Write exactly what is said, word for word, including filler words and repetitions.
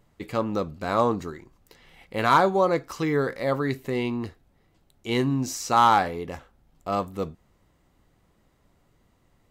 become the boundary. And I want to clear everything inside of the